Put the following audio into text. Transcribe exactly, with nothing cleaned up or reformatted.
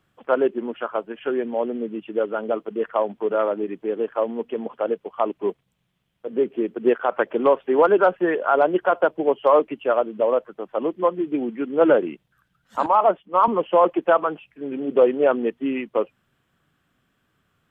مختلف مشخص شوی معلومه دي چې د ځنګل په دې قوم پورې غلي په قومو کې مختلفو خلکو په دې کې په دې خطه کې لاس دی ولې داسې علني خطه په وسایل کې چې هغه د دولت تسلط لاندې دی وجود نه لري هماغه نام نو سوال کتابن چې دایمي امنیتي